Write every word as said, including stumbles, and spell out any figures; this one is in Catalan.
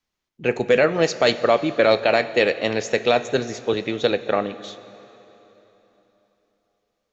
Recuperar un espai propi per al caràcter en els teclats dels dispositius electrònics.